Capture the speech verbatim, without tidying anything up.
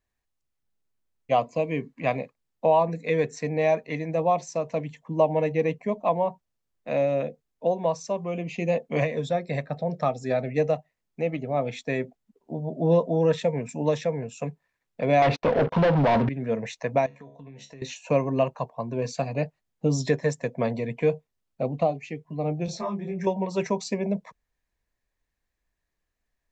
Ya tabii yani o anlık evet senin eğer elinde varsa tabii ki kullanmana gerek yok ama e, olmazsa böyle bir şeyde ö- özellikle hackathon tarzı yani ya da ne bileyim abi işte u- u- uğraşamıyorsun, ulaşamıyorsun veya işte okula mı bağlı bilmiyorum işte belki okulun işte serverlar kapandı vesaire hızlıca test etmen gerekiyor. Ya bu tarz bir şey kullanabilirsin ama birinci olmanıza çok sevindim.